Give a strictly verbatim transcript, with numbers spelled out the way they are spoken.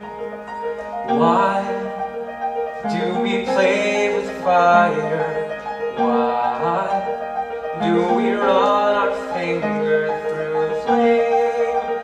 Why do we play with fire? Why do we run our fingers through the flame?